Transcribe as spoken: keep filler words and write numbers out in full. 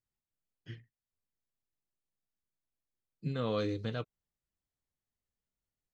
No, dime la...